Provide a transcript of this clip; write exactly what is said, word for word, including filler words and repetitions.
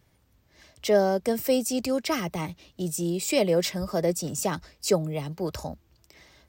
这跟飞机丢炸弹以及血流成河的景象迥然不同。